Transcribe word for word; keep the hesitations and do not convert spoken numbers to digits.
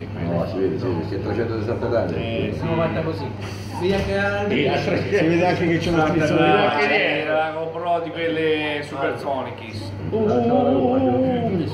No, si vede, si vede, si è a trecentosessanta gradi. Eh, siamo fatta così. Vedi anche si vede anche che c'è una striscia di la comprò di quelle Supersonic.